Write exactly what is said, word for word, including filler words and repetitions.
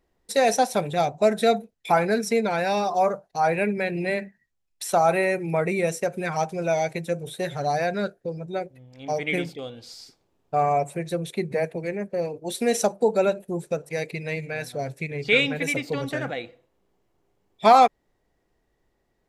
से ऐसा समझा, पर जब फाइनल सीन आया और आयरन मैन ने सारे मड़ी ऐसे अपने हाथ में लगा के जब उसे हराया ना, तो मतलब और इन्फिनिटी फिर स्टोन्स। आ, फिर जब उसकी डेथ हो गई ना, तो उसने सबको गलत प्रूफ कर दिया कि नहीं, मैं स्वार्थी नहीं छह था, मैंने इन्फिनिटी सबको स्टोन्स है ना बचाया। भाई? हाँ,